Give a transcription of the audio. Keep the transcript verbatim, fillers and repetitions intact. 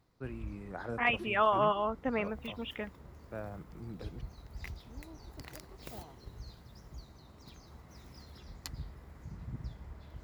تقدري عدد عادي اه اه اه تمام مفيش مشكلة. ف